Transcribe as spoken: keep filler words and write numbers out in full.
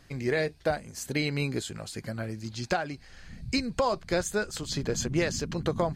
in diretta, in streaming, sui nostri canali digitali, in podcast sul sito esse bi esse punto com